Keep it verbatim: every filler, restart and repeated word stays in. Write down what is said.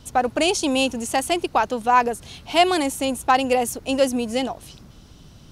para o preenchimento de sessenta e quatro vagas remanescentes para ingresso em dois mil e dezenove.